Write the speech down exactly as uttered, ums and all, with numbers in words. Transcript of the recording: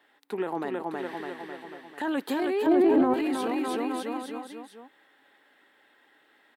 του λεγόμενου. Καλοκαίρι είναι γνωρίζω.